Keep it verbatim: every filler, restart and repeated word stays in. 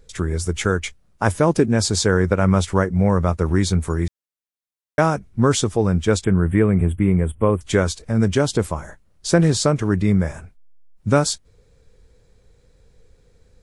history as the Church, I felt it necessary that I must write more about the reason for Easter. God, merciful and just in revealing his being as both just and the justifier, sent his Son to redeem man. Thus,